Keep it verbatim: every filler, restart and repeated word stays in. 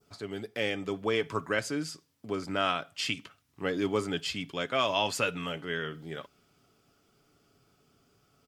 And, and the way it progresses was not cheap, right? It wasn't a cheap, like, oh, all of a sudden, like, they're, you know.